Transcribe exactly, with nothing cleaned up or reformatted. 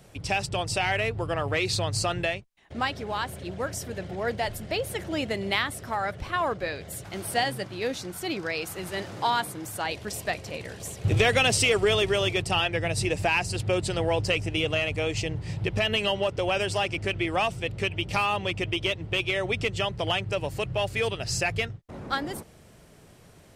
We test on Saturday. We're going to race on Sunday. Mike Yawoski works for the board that's basically the NASCAR of powerboats and says that the Ocean City race is an awesome sight for spectators. They're going to see a really, really good time. They're going to see the fastest boats in the world take to the Atlantic Ocean. Depending on what the weather's like, it could be rough, it could be calm, we could be getting big air. We could jump the length of a football field in a second. On this